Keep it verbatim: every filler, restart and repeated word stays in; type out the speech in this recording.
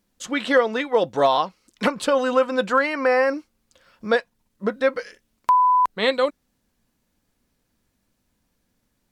This week here on Elite World, brah. I'm totally living the dream, man. Man, but, man, don't...